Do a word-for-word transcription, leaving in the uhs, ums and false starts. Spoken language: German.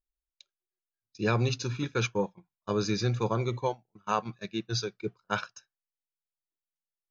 Sie haben nicht zu viel versprochen, aber Sie sind vorangekommen und haben Ergebnisse gebracht.